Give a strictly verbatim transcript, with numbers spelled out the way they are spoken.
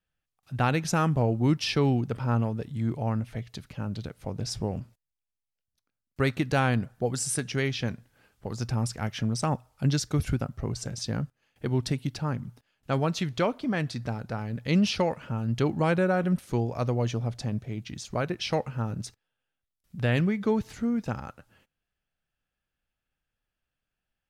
that example would show the panel that you are an effective candidate for this role. Break it down. What was the situation? What was the task, action, result? And just go through that process, yeah? It will take you time. Now, once you've documented that down in shorthand, don't write it out in full, otherwise you'll have ten pages. Write it shorthand. Then we go through that.